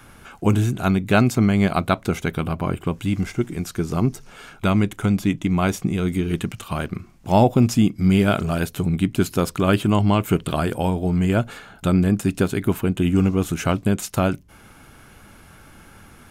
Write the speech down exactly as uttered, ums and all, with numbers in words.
Und es sind eine ganze Menge Adapterstecker dabei, ich glaube sieben Stück insgesamt. Damit können Sie die meisten Ihrer Geräte betreiben. Brauchen Sie mehr Leistung, gibt es das gleiche nochmal für drei Euro mehr, dann nennt sich das Ecofriendly Universal Schaltnetzteil.